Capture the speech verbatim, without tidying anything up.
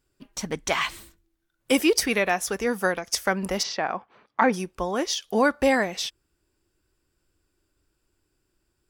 to the death. If you tweeted us with your verdict from this show, are you bullish or bearish?